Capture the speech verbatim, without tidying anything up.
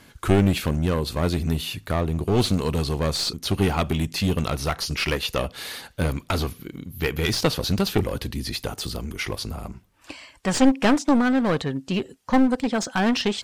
König von mir aus, weiß ich nicht, Karl den Großen oder sowas, zu rehabilitieren als Sachsenschlächter. Ähm, also wer, wer ist das? Was sind das für Leute, die sich da zusammengeschlossen haben? Das sind ganz normale Leute, die kommen wirklich aus allen Schichten.